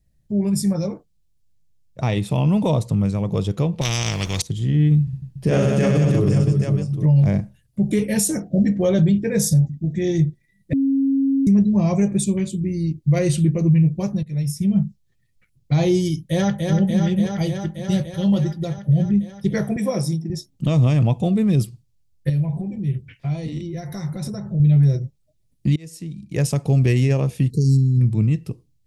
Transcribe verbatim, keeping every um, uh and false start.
pulando em cima dela. Ah, isso ela não gosta, mas ela gosta de acampar, ela gosta de ter, ter aventura, ter aventura. Pronto. É. Porque essa Kombi, pô, ela é bem interessante, porque é em cima de uma árvore a pessoa vai subir, vai subir para dormir no quarto, né, que é lá em cima. Aí é a Kombi, é a, é a, mesmo, é a, aí é a, tipo, é a, tem a cama é a, dentro da Kombi, é a, tipo é a Kombi vazia, entendeu? Aham, é uma Kombi mesmo. É uma Kombi mesmo. Aí é a carcaça da Kombi, na verdade. E esse, e essa Kombi aí, ela fica em Bonito?